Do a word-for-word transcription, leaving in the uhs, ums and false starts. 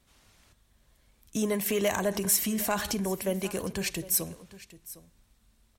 Ihnen fehle allerdings vielfach die notwendige Unterstützung.